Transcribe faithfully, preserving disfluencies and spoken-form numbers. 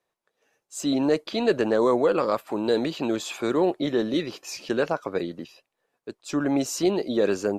Syin akkin ad d-nawi awal ɣef unamek n usefru ilelli deg tsekla taqbaylit d tulmisin yerzan